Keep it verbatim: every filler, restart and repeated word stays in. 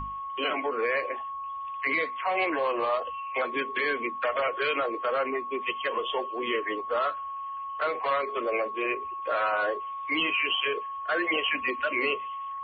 Nambure, 이게 창문으로 먼저 대기 따라 되는 사람이 지켜봐 소부에 비가 한 관점은 이제 아 미슈스 아니 미슈지 담이